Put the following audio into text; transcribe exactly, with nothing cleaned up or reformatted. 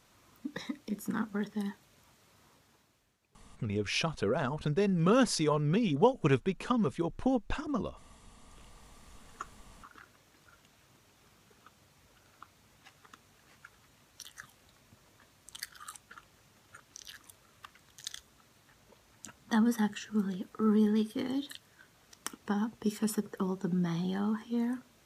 It's not worth it. Only have shut her out, and then mercy on me, what would have become of your poor Pamela? That was actually really good, but because of all the mayo here,